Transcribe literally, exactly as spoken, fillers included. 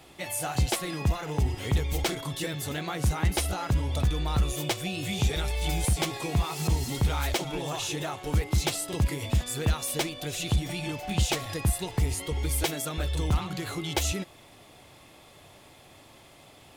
Pět září stejnou barvou, jde po krku těm, co nemají zájem stárnout. Tak kdo má rozum ví, ví, že nad tím musí rukou mávnout. Modrá je obloha, šedá povětří stoky, zvedá se vítr, všichni ví, kdo píše teď sloky. Stopy se nezametou tam, kde chodí čin.